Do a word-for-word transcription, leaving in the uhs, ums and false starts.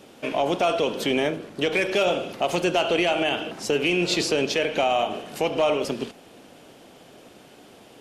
Am avut altă opțiune. Eu cred că a fost de datoria mea să vin și să încerc ca fotbalul să